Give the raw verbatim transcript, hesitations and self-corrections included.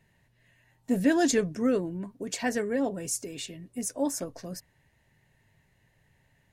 The village of Broome, which has a railway station, is also close.